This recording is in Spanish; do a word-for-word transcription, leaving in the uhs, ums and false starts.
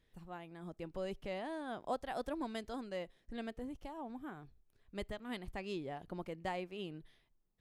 estas vainas, o tiempo disque, ah, otra, otros momentos donde simplemente es disque, ah, vamos a meternos en esta guilla, como que dive in.